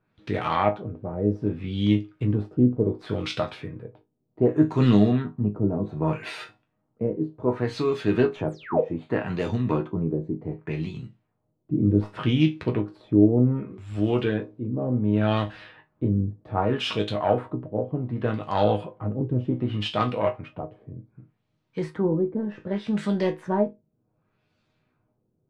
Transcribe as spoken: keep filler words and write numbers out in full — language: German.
der Art und Weise, wie Industrieproduktion stattfindet. Der Ökonom Nikolaus Wolf. Er ist Professor für Wirtschaftsgeschichte an der Humboldt-Universität Berlin. Die Industrieproduktion wurde immer mehr in Teilschritte aufgebrochen, die dann auch an unterschiedlichen Standorten stattfinden. Historiker sprechen von der zweiten